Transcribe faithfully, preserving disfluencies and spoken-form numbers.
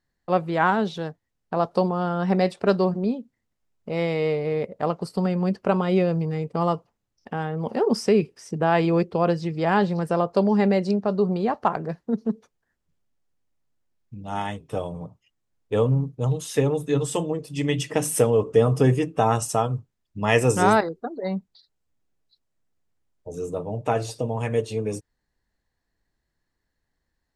ela viaja, ela toma remédio para dormir, é, ela costuma ir muito para Miami, né? Então ela, ah, eu não eu não sei se dá aí oito horas de viagem, mas ela toma um remedinho para dormir e apaga. Ah, então. Eu não, eu não sei, eu não, eu não sou muito de medicação, eu tento evitar, sabe? Mas às vezes, Ah, eu também. às vezes dá vontade de tomar um remedinho mesmo.